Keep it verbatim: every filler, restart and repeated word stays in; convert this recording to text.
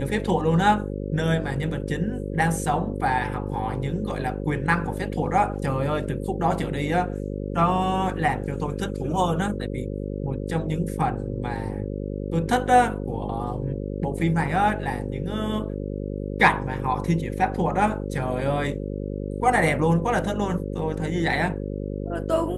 Kiểu phép thuật luôn á, nơi mà nhân vật chính đang sống và học hỏi những gọi là quyền năng của phép thuật đó. Trời ơi, từ khúc đó trở đi á, nó làm cho tôi thích thú hơn á, tại vì một trong những phần mà tôi thích á của bộ phim này á là những uh, cảnh mà họ thi triển pháp thuật á. Trời ơi, quá là đẹp luôn, quá là thích luôn, tôi thấy như vậy á. Ờ, tôi cũng